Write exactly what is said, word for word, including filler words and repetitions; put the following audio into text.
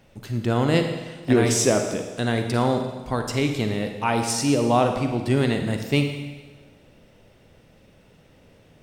condone it. And you accept I, it. And I don't partake in it. I see a lot of people doing it, and I think